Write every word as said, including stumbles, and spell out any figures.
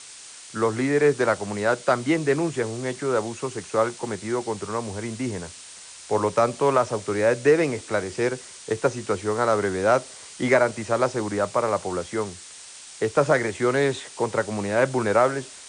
Los líderes de la comunidad también denuncian un hecho de abuso sexual cometido contra una mujer indígena. Por lo tanto, las autoridades deben esclarecer esta situación a la brevedad y garantizar la seguridad para la población. Estas agresiones contra comunidades vulnerables